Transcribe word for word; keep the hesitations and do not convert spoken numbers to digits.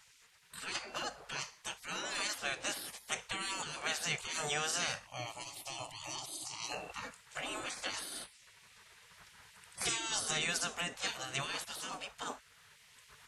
You can use it. Pretty much just use the usability of the device for some people.